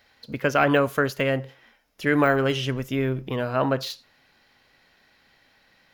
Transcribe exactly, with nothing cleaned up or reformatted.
because I know firsthand through my relationship with you, you know, how much